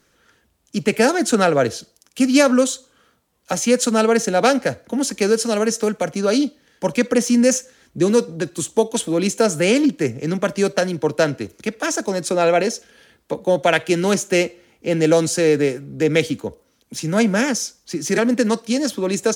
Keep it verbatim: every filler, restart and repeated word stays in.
Y te quedaba Edson Álvarez. ¿Qué diablos hacía Edson Álvarez en la banca? ¿Cómo se quedó Edson Álvarez todo el partido ahí? ¿Por qué prescindes de uno de tus pocos futbolistas de élite en un partido tan importante? ¿Qué pasa con Edson Álvarez como para que no esté en el once de, de México? Si no hay más, si, si realmente no tienes futbolistas